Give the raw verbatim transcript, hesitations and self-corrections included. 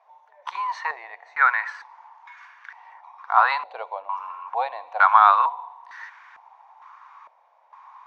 quince direcciones adentro con un buen entramado.